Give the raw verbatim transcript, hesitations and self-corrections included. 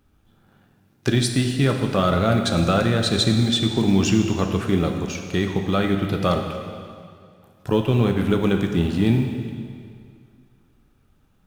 Τρεις στίχοι από τα αργά Ανοιξαντάρια σε σύντμηση χορμουζίου του χαρτοφύλακος και ηχοπλάγιο του Τετάρτου. Πρώτον, ο επιβλέπων επί την γην,